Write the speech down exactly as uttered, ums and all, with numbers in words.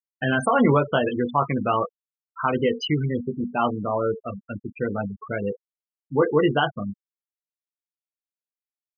And I saw on your website that you're talking about how to get two hundred fifty thousand dollars of unsecured lines of credit. Where, where is that from?